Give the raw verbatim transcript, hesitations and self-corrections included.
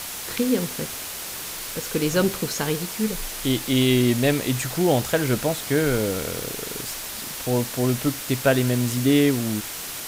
trier en fait. Parce que les hommes trouvent ça ridicule. Et, et même et du coup entre elles je pense que euh, pour, pour le peu que t'aies pas les mêmes idées ou